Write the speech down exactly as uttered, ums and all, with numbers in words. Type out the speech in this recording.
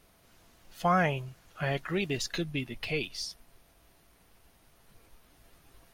Fine, I agree this could be the case.